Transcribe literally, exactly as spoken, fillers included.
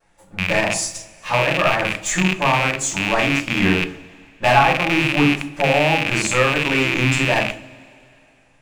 best. However, I have two products right here that I believe would fall deservedly into that